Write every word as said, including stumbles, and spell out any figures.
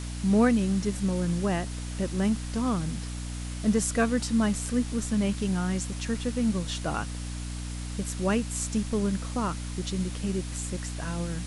Morning, dismal and wet, at length dawned, and discovered to my sleepless and aching eyes the church of Ingolstadt, its white steeple and clock which indicated the sixth hour.